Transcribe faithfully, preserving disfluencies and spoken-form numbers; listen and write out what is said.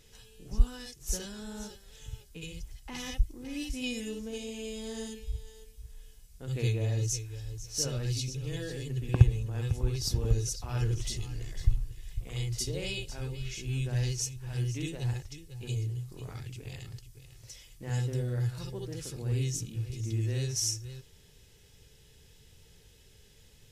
What's up? It's App Review Man. Okay, guys. So as you can hear in the beginning, my voice was auto-tuned there. And today I will show you guys how to do that in GarageBand. Now there are a couple different ways that you can do this.